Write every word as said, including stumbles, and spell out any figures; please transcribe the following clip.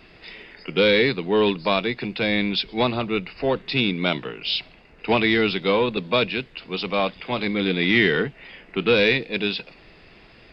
Today, the world body contains one hundred fourteen members. Twenty years ago, the budget was about twenty million a year. Today, it is